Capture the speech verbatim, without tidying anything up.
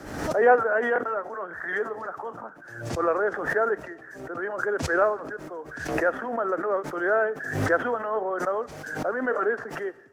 Hay, hay algunos escribiendo algunas cosas por las redes sociales que tendríamos que haber esperado, ¿no es cierto?, que asuman las nuevas autoridades, que asuman el nuevo gobernador. A mí me parece que